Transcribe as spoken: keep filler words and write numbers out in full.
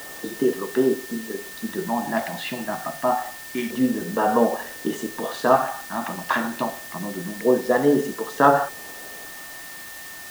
développé, qui, qui demande l'attention d'un papa et d'une maman. Et c'est pour ça, hein, pendant très longtemps, pendant de nombreuses années, c'est pour ça